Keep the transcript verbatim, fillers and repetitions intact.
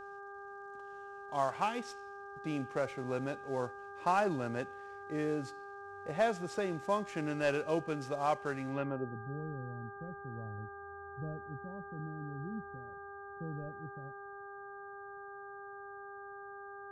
Our high steam pressure limit, or high limit, is it has the same function in that it opens the operating limit of the boiler on pressure rise, but it's also manual reset, so that if a